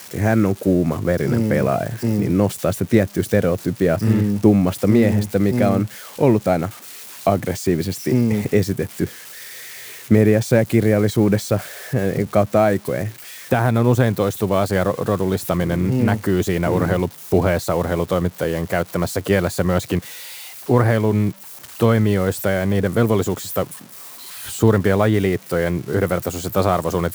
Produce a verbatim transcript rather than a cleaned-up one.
hän on kuuma, verinen mm. pelaaja, mm. niin nostaa sitä tiettyä stereotypiaa mm. tummasta miehestä, mikä mm. on ollut aina aggressiivisesti mm. esitetty mediassa ja kirjallisuudessa kautta aikojen. Tämähän on usein toistuva asia, rodullistaminen mm. näkyy siinä urheilupuheessa, urheilutoimittajien käyttämässä kielessä myöskin. Urheilun toimijoista ja niiden velvollisuuksista suurimpien lajiliittojen yhdenvertaisuus- ja tasa-arvosuunnitelma